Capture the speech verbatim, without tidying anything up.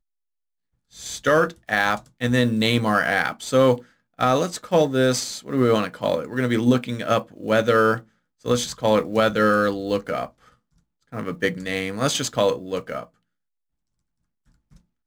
start app, and then name our app. So uh, let's call this, what do we want to call it? We're going to be looking up weather. So let's just call it weather lookup. It's kind of a big name. Let's just call it lookup.